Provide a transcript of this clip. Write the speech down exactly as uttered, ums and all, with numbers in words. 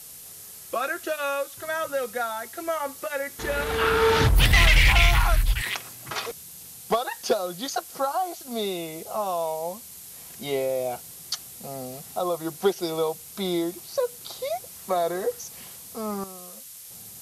Butter Toast, come out, little guy. Come on, Butter Toast. Butter Toast, you surprised me. Oh, yeah. Mm, I love your bristly little beard. You're so cute, Butters. Mm.